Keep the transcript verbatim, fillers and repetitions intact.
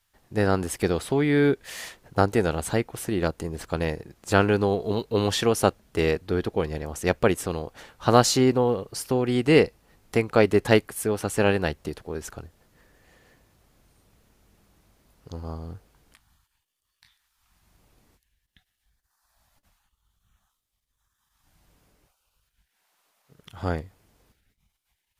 で、なんですけど、そういう、なんていうんだろうな、サイコスリラーっていうんですかね、ジャンルのおも面白さってどういうところにあります？やっぱりその、話のストーリーで、展開で退屈をさせられないっていうところですかね。あー、はい。